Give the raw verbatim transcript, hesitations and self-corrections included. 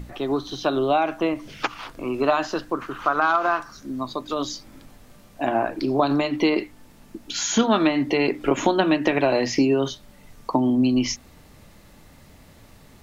Qué gusto saludarte. Eh, gracias por tus palabras. Nosotros uh, igualmente sumamente, profundamente agradecidos con Ministerio